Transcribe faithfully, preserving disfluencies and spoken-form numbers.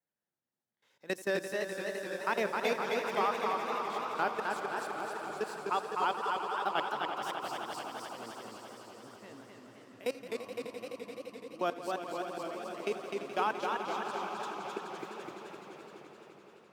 And it says, I have made made what what what what God God